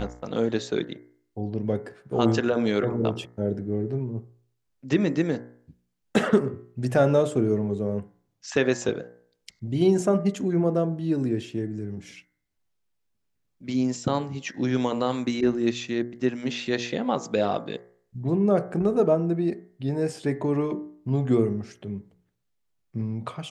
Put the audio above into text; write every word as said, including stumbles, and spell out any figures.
ben sana öyle söyleyeyim. Olur bak. Hatırlamıyorum da. Çıkardı, gördün mü? Değil mi değil mi? Bir tane daha soruyorum o zaman. Seve seve. Bir insan hiç uyumadan bir yıl yaşayabilirmiş. Bir insan hiç uyumadan bir yıl yaşayabilirmiş. Yaşayamaz be abi. Bunun hakkında da ben de bir Guinness rekorunu görmüştüm. Hmm, kaç